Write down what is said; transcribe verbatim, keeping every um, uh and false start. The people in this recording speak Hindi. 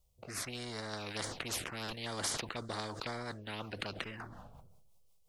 किसी वस्तु, स्थान या वस्तु का भाव का नाम बताते हैं।